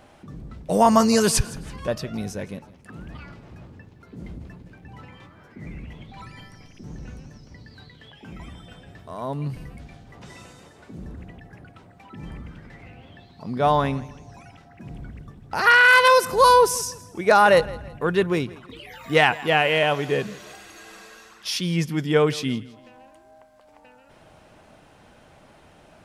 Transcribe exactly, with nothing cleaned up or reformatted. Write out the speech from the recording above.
Oh, I'm on the other side. That took me a second. Um. I'm going. Ah, that was close. We got it. Or did we? Yeah, yeah, yeah, we did. Cheesed with Yoshi.